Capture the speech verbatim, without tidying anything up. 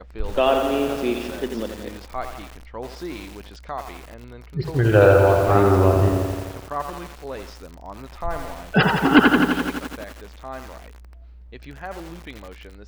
field is hotkey Control C, which is copy, and then Control V to properly place them on the timeline to effect as time right. If you have a looping motion, this